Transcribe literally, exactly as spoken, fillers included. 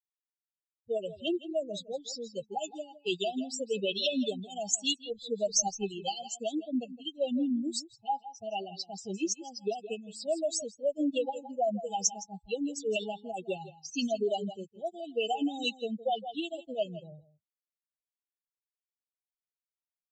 Por ejemplo, los bolsos de playa, que ya no se deberían llamar así por su versatilidad, se han convertido en un must-have para las fashionistas, ya que no solo se pueden llevar durante las vacaciones o en la playa, sino durante todo el verano y con cualquier atuendo.